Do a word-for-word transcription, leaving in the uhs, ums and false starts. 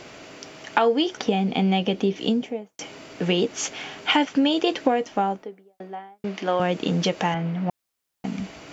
A weak yen and negative interest rates have made it worthwhile to be a landlord in Japan.